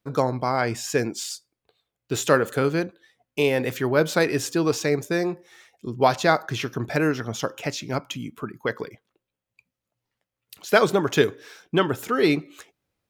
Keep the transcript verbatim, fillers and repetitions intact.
gone by since the start of COVID. And if your website is still the same thing, watch out because your competitors are going to start catching up to you pretty quickly. So that was number two. Number three